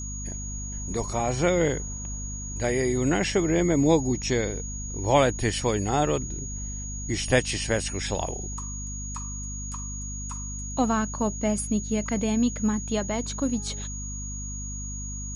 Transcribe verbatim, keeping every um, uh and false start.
Dokazao je da je i u naše vreme moguće voleti svoj narod i steći svetsku slavu. Ovako pesnik i akademik Matija Bećković